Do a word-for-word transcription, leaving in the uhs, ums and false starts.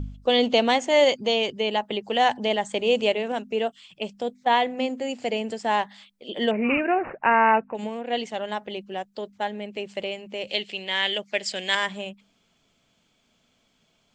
con el tema ese de, de, de la película, de la serie de Diario de Vampiro, es totalmente diferente. O sea, l- los libros a cómo realizaron la película, totalmente diferente. El final, los personajes.